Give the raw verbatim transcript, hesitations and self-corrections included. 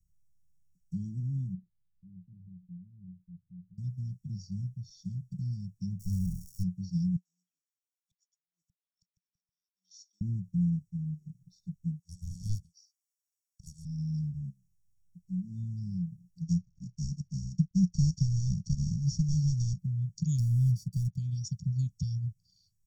E aquela prisão que sempre tem acusado estupro, estupro de mulheres. Por que que ela se imaginar com uma criança que ela pegasse e aproveitava